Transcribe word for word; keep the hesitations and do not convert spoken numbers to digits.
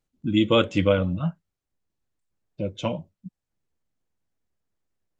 리바 디바였나? 제가 정,